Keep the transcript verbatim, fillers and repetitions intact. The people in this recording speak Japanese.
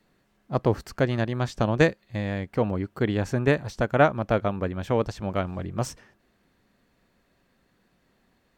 あとふつかになりましたので、えー、今日もゆっくり休んで明日からまた頑張りましょう。私も頑張ります。